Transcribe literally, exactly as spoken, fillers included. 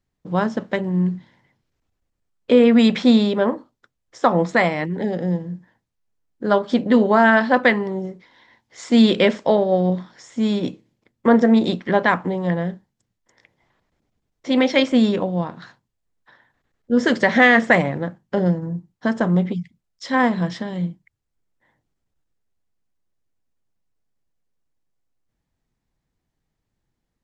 ว่าจะเป็น เอ วี พี มั้งสองแสนเออเออเราคิดดูว่าถ้าเป็น ซี เอฟ โอ C มันจะมีอีกระดับหนึ่งอะนะที่ไม่ใช่ ซี อี โอ อะรู้สึกจะห้าแสนอะเออถ้าจำไม่ผิดใช่ค่ะใช่